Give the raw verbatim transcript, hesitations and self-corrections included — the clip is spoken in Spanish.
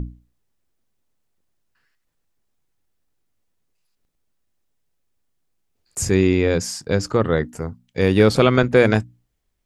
Sí, es, es correcto. Eh, yo solamente en,